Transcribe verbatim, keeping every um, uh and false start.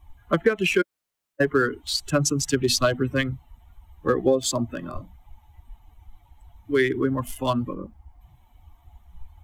I forgot to show you the sniper, ten sensitivity sniper thing, where it was something uh, way, way more fun, but... Uh,